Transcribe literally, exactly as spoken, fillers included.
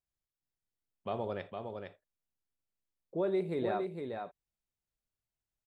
Vamos con esto, vamos con esto. ¿Cuál es el ¿Cuál app es el app?